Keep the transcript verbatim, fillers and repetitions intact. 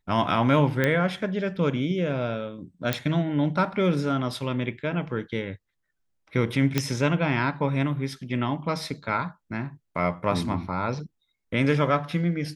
Ao, ao meu ver, eu acho que a diretoria, acho que não, não tá priorizando a Sul-Americana, porque, porque o time precisando ganhar, correndo o risco de não classificar, né, para a próxima Uhum. fase, e ainda jogar com time misto.